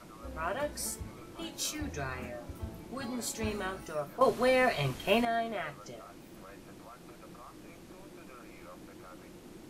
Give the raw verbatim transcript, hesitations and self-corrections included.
Products: a chew dryer, Wooden Stream Outdoor Footwear, and Canine Active.